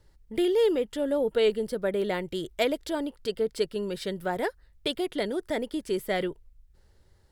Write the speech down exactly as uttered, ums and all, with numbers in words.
ఢిల్లీ మెట్రోలో ఉపయోగించబడేలాంటి electronic ticket checking machine ద్వారా టిక్కెట్లను తనిఖీ చేశారు.